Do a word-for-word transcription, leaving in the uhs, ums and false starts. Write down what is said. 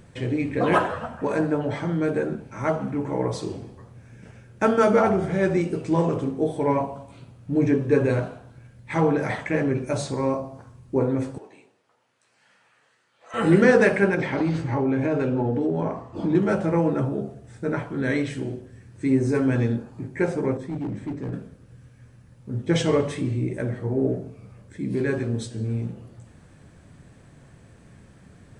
شريك له وأن محمدا عبدك ورسولك. أما بعد، فهذه إطلالة أخرى مجددة حول أحكام الأسرى والمفقودين. لماذا كان الحديث حول هذا الموضوع؟ لما ترونه فنحن نعيش في زمن كثرت فيه الفتن وانتشرت فيه الحروب في بلاد المسلمين،